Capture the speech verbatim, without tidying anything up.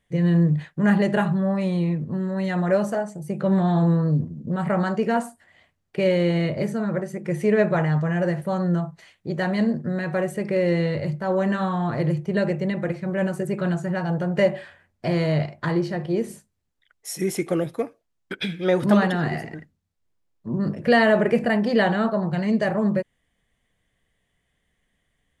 Tienen unas letras muy, muy amorosas, así como mm, más románticas, que eso me parece que sirve para poner de fondo. Y también me parece que está bueno el estilo que tiene, por ejemplo, no sé si conoces la cantante eh, Alicia Keys. Sí, sí, conozco. Me gusta mucho Bueno, su música. eh, mm, claro, porque es tranquila, ¿no? Como que no interrumpe.